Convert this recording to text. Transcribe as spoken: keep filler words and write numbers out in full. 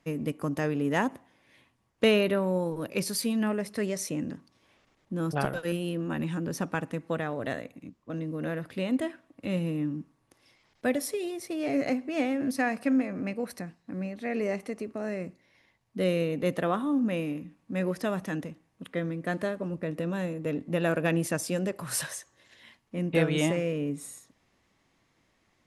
de, de contabilidad, pero eso sí no lo estoy haciendo. No Claro. estoy manejando esa parte por ahora de- con ninguno de los clientes. eh, pero sí, sí, es, es bien. O sea, es que me, me gusta. A mí en realidad este tipo de, de, de trabajos me, me gusta bastante, porque me encanta como que el tema de, de- de la organización de cosas. Qué bien. Entonces,